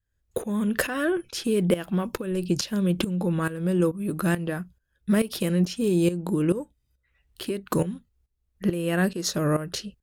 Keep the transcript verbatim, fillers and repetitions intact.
Kwon kal tye dek ma polle gicamo i tung kumalo me lobo Uganda ma i kine tye iye gulu, kitgum, lira ki coroti.